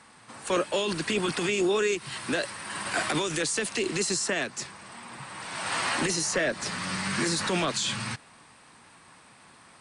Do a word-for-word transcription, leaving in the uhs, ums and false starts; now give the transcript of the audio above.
For all the people to be worried that, about their safety, this is sad. This is sad. This is too much.